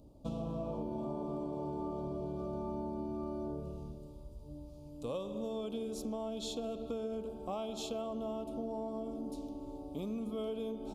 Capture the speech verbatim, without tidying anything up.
The Lord is my shepherd, I shall not want. In verdant